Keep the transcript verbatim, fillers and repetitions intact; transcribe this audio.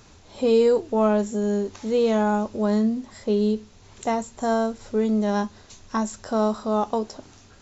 He was there when his best friend asked her out.